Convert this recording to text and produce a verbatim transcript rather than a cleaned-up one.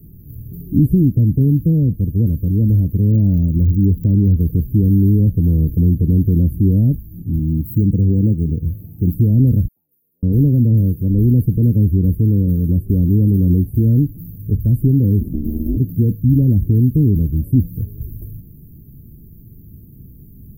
Y sí, contento, porque bueno, poníamos a prueba los diez años de gestión míos como, como intendente de la ciudad, y siempre es bueno que, le, que el ciudadano responda. Uno cuando, cuando uno se pone a consideración de, de la ciudadanía en una elección, está haciendo eso, a ver qué opina la gente de lo que hiciste.